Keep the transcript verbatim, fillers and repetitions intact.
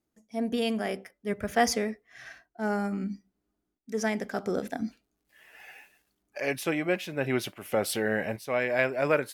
him being like their professor, um, designed a couple of them. And so you mentioned that he was a professor, and so I, I, I let it